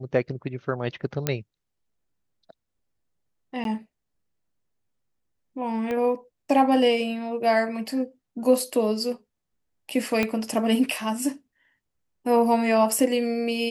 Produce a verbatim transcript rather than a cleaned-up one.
como técnico de informática também. É. Bom, eu trabalhei em um lugar muito gostoso, que foi quando eu trabalhei em casa. O home office, ele